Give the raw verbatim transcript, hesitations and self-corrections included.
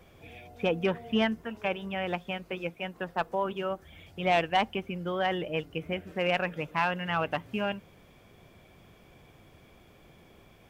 O sea, yo siento el cariño de la gente, yo siento ese apoyo, y la verdad es que sin duda el, el que eso se vea reflejado en una votación